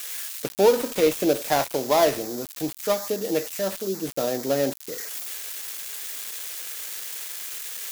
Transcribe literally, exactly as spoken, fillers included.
The fortification of Castle Rising was constructed in a carefully designed landscape.